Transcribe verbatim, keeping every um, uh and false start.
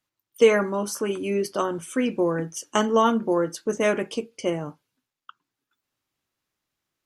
They are mostly used on freeboards and longboards without a kicktail.